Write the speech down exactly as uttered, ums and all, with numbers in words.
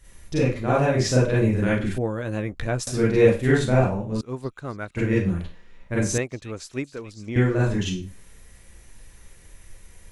Dick, not having slept any the night before, and having passed through a day of fierce battle, was overcome after midnight, and sank into a sleep that was mere lethargy.